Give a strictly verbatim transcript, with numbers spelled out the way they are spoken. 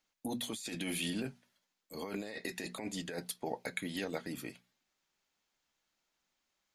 Outre ces deux villes, Renaix était candidate pour accueillir l'arrivée.